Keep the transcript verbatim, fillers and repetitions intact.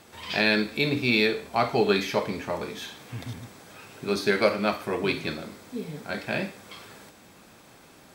And in here, I call these shopping trolleys because they've got enough for a week in them. Yeah. Okay?